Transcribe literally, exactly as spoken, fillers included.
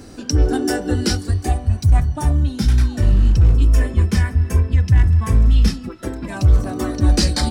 Another love attack, attack on me. You turn your back, your back on me. Now someone I beg